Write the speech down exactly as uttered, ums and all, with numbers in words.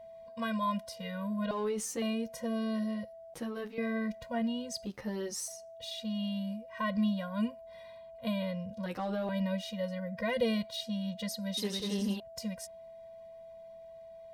my mom too would always say to to live your twenties because she had me young, and like although I know she doesn't regret it, she just wishes she to ex-